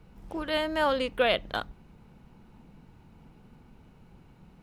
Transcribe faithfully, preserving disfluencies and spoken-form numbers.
กูได้เมลรีเกรดอะ